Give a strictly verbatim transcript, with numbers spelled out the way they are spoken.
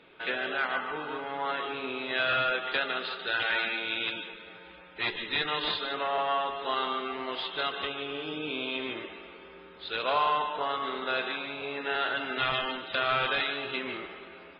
نعبد وإياك نستعين اهدنا الصراط المستقيم صراط الذين أنعمت عليهم